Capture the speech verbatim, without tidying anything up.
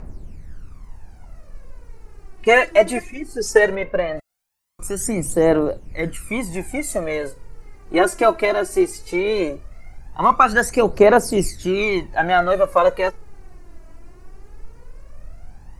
Porque é difícil ser me prender. Vou ser sincero, é difícil, difícil mesmo. E as que eu quero assistir, a maior parte das que eu quero assistir, a minha noiva fala que é